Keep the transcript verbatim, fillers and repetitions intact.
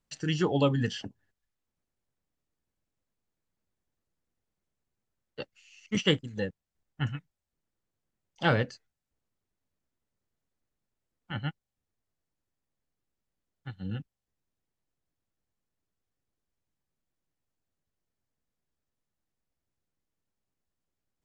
Araştırıcı olabilir. Ya, şu şekilde. Hı hı. Evet. Hı hı. Hı hı.